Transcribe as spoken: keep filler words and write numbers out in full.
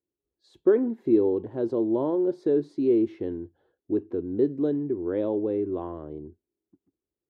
Springfield has a long association with the Midland Railway line.